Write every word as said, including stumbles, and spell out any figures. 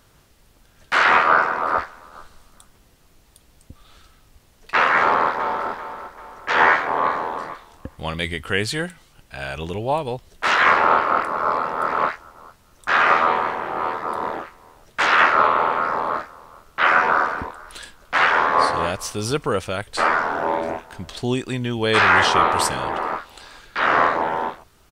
Want to make it crazier? Add a little wobble. So that's the zipper effect. Completely new way to reshape your sound.